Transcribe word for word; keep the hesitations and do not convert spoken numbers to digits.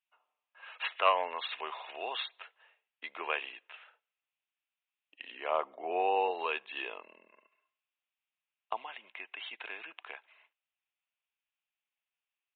Встал на свой хвост и говорит: «Я голоден». А маленькая-то хитрая рыбка